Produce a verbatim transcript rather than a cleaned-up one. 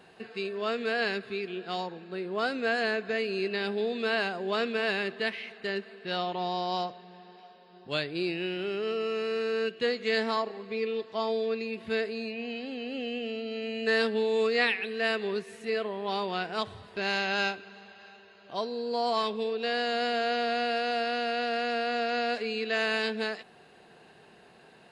وما في الأرض وما بينهما وما تحت الثرى وإن تجهر بالقول فإنه يعلم السر وأخفى الله لا إله